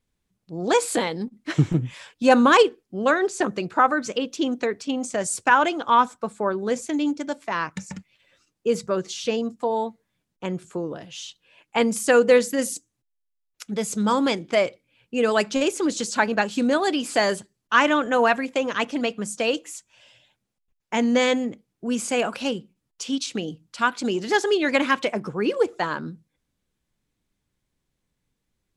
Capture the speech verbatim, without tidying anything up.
listen, you might learn something. Proverbs eighteen thirteen says, spouting off before listening to the facts is both shameful and foolish. And so there's this, this moment that, you know, like Jason was just talking about, humility says, I don't know everything. I can make mistakes. And then we say, okay, teach me, talk to me. That doesn't mean you're going to have to agree with them.